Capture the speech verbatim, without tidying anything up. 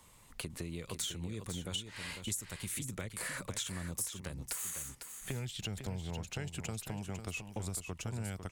kiedy je otrzymuję, ponieważ jest to taki feedback otrzymany od studentów. Finaliści często mówią o szczęściu, często mówią też o zaskoczeniu. Ja tak